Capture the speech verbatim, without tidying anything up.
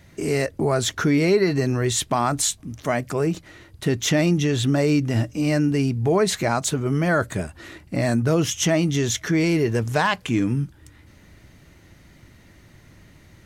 It was created in response, frankly, to changes made in the Boy Scouts of America. And those changes created a vacuum